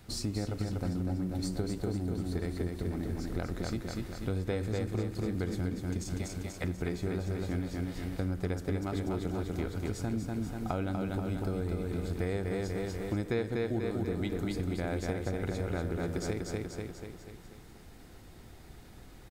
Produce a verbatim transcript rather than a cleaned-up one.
sigue representando un momento histórico donde me gustaría que criptomonedas, claro que sí. Los E T Fs son productos de inversión que siguen el precio de las acciones, las materias primas u otros activos. Aquí están hablando un poquito de los E T Fs. Un E T F puro de Bitcoin seguirá de cerca el precio real del B T C.